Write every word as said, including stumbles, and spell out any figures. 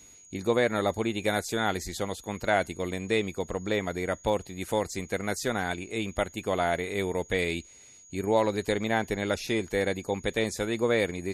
Il governo e la politica nazionale si sono scontrati con l'endemico problema dei rapporti di forze internazionali e in particolare europei. Il ruolo determinante nella scelta era di competenza dei governi,